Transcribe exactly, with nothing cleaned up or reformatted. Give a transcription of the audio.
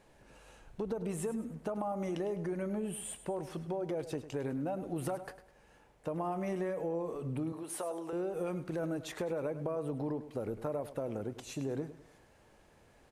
Bu da bizim tamamıyla günümüz spor futbol gerçeklerinden uzak, tamamıyla o duygusallığı ön plana çıkararak bazı grupları, taraftarları, kişileri